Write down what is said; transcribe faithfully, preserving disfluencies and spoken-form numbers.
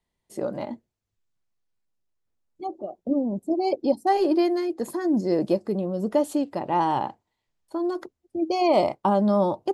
ですよね。なんか、うん、それ、野菜入れないとさんじゅう逆に難しいから、そんな感じで、あの、やっ